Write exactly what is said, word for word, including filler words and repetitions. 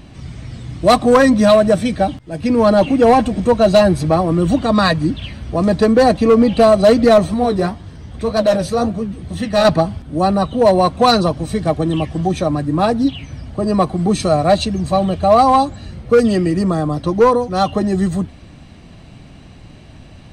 Wako wengi hawajafika, lakini wanakuja watu kutoka Zanzibar, wamevuka maji, wametembea kilomita zaidi ya elfu moja kutoka Dar es Salaam kufika hapa, wanakuwa wa kwanza kufika kwenye makumbusho ya Majimaji, kwenye makumbusho ya Rashid Mfaume Kawawa, kwenye milima ya Matogoro na kwenye vivutio